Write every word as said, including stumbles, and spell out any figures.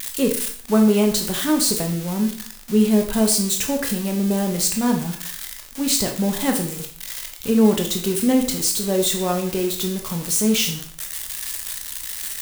If, when we enter the house of anyone, we hear persons talking in an earnest manner, we step more heavily, in order to give notice to those who are engaged in the conversation.